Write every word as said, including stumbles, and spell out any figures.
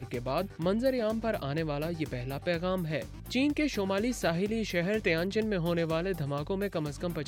के बाद मंजर आम पर आने वाला ये पहला पैगाम है। चीन के शुमाली साहिली शहर तियानजिन में होने वाले धमाकों में कम अज कम